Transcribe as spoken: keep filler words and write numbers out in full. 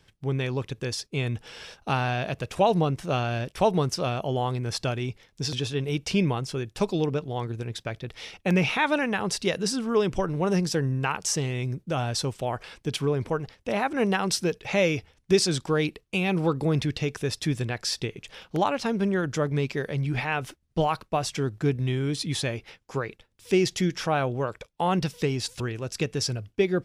when they looked at this in uh, at the twelve month, uh, twelve months uh, along in the study. This is just in eighteen months, so it took a little bit longer than expected. And they haven't announced yet. This is really important. One of the things they're not saying uh, so far that's really important. They haven't announced that, hey, this is great, and we're going to take this to the next stage. A lot of times when you're a drug maker and you have blockbuster good news, you say, great, phase two trial worked, on to phase three. Let's get this in a bigger